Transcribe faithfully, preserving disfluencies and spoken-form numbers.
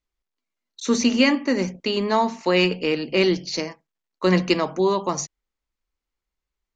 Su siguiente destino fue el Elche, con el que no pudo conseguir.